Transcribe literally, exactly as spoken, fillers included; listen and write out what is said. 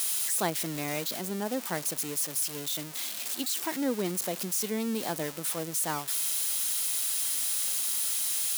Life and marriage as in other parts of the association, each partner wins by considering the other before the self.